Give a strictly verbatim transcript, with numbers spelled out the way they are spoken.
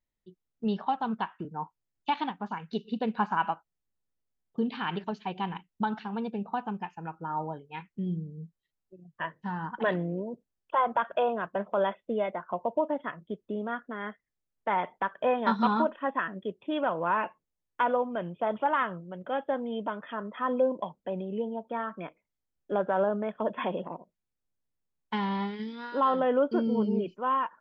มีข้อจำกัดอยู่เนาะแค่ขนาดภาษาอังกฤษที่เป็นภาษาแบบพื้นฐานที่เขาใช้กันอะบางครั้งมันยังเป็นข้อจำกัดสำหรับเราอะไรเงี้ยอืมค่ะใช่เหมือนแฟนตักเองอ่ะเป็นคนรัสเซียแต่เขาก็พูดภาษาอังกฤษดีมากนะแต่ตักเองอ่ะก็อ่าฮะพูดภาษาอังกฤษที่แบบว่าอารมณ์เหมือนแฟนฝรั่งมันก็จะมีบางคำถ้าเริ่มออกไปในเรื่องยากๆเนี่ยเราจะเริ่มไม่เข้าใจแล้วอ่าเราเลยรู้อืสึกหงุดหงิดมว่า